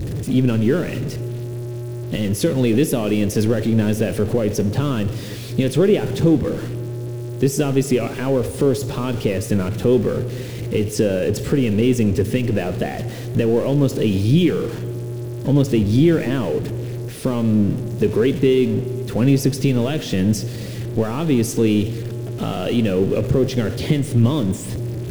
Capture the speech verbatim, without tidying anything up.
even on your end. And certainly this audience has recognized that for quite some time. You know, it's already October. This is obviously our first podcast in October. It's uh, it's pretty amazing to think about that, that we're almost a year, almost a year out from the great big twenty sixteen elections. We're obviously, uh, you know, approaching our tenth month